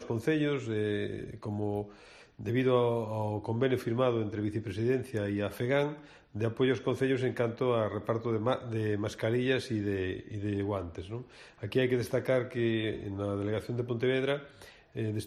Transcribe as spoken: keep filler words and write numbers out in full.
Os concellos, eh, como debido ao, ao convenio firmado entre a Vicepresidencia e a FEGAN, de apoio aos concellos en canto a reparto de, ma de mascarillas e de, e de guantes, ¿no? Aquí hai que destacar que na Delegación de Pontevedra eh,